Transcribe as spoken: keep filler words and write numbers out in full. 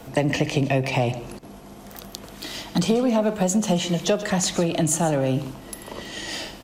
then clicking OK. And here we have a presentation of job category and salary.